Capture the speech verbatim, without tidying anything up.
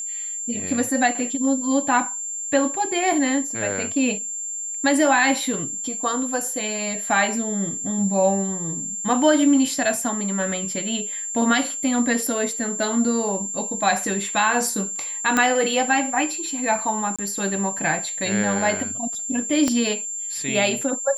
E que É, você vai ter que lu- lutar pelo poder, né? Você vai ter é, que. Mas eu acho que quando você faz um, um bom, uma boa administração minimamente ali, por mais que tenham pessoas tentando ocupar seu espaço, a maioria vai, vai te enxergar como uma pessoa democrática e não vai é, tentar te proteger. E aí sim, foi o que